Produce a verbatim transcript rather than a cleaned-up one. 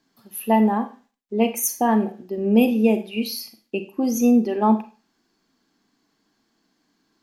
Flana, l'ex-femme de Meliadus et cousine de l'empereur.